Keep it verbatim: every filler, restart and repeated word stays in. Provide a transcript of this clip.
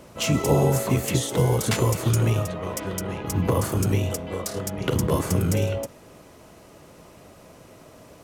You off if you start to buffer me, buffer me, don't buffer me.